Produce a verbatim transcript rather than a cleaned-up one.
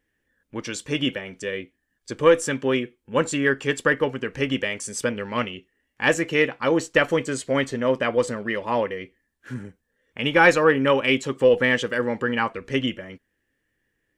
which was Piggy Bank Day. To put it simply, once a year kids break open their piggy banks and spend their money. As a kid, I was definitely disappointed to know that wasn't a real holiday. And you guys already know A took full advantage of everyone bringing out their piggy bank.